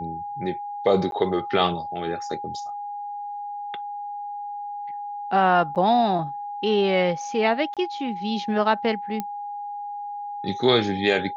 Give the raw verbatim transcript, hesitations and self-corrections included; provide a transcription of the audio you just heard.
n'ai pas de quoi me plaindre, on va dire ça comme ça. Ah bon, et euh, c'est avec qui tu vis? Je me rappelle plus. Du coup, ouais, je vis avec